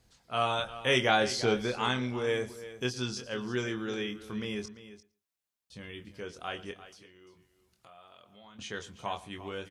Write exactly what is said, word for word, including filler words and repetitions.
Uh, hey guys, so th I'm with, this is a really, really, for me, it's an opportunity because I get to, uh, one, share some coffee with